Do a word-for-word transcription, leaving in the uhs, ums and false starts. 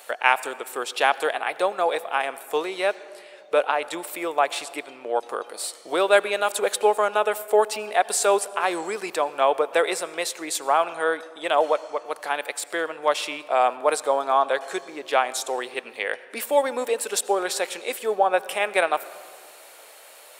or after the first chapter, and I don't know if I am fully yet, but I do feel like she's given more purpose. Will there be enough to explore for another fourteen episodes? I really don't know, but there is a mystery surrounding her. You know, what, what, what kind of experiment was she? Um, what is going on? There could be a giant story hidden here. Before we move into the spoiler section, if you're one that can't get enough